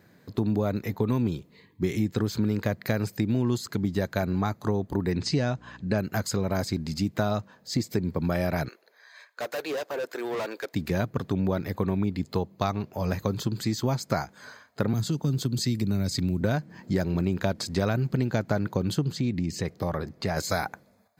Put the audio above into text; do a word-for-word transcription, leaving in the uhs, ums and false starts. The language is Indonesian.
pertumbuhan ekonomi, B I terus meningkatkan stimulus kebijakan makro-prudensial dan akselerasi digital sistem pembayaran. Kata dia, pada triwulan ketiga pertumbuhan ekonomi ditopang oleh konsumsi swasta, termasuk konsumsi generasi muda yang meningkat sejalan peningkatan konsumsi di sektor jasa.